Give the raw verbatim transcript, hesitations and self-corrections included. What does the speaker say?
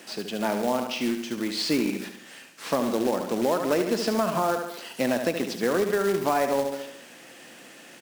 And I want you to receive from the Lord. The Lord laid this in my heart, and I think it's very, very vital